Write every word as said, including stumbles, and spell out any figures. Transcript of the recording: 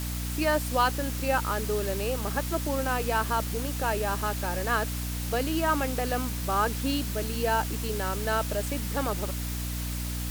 स्य स्वातन्त्र्य आन्दोलने महत्त्वपूर्णायाः भूमिकायाः कारणात् बलियामण्डलं बाघी बलिया इति नाम्ना प्रसिद्धम् अभवत्।